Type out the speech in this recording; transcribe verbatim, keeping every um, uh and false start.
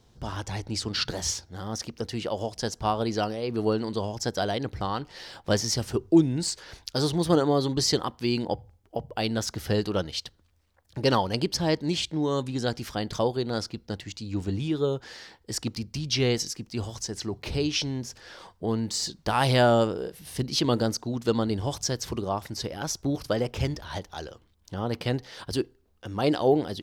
boah, hat halt nicht so einen Stress. Ne? Es gibt natürlich auch Hochzeitspaare, die sagen, ey, wir wollen unsere Hochzeit alleine planen, weil es ist ja für uns, also das muss man immer so ein bisschen abwägen, ob, ob einem das gefällt oder nicht. Genau, und dann gibt es halt nicht nur, wie gesagt, die freien Trauredner, es gibt natürlich die Juweliere, es gibt die D Js, es gibt die Hochzeitslocations und daher finde ich immer ganz gut, wenn man den Hochzeitsfotografen zuerst bucht, weil der kennt halt alle. Ja, der kennt, also in meinen Augen, also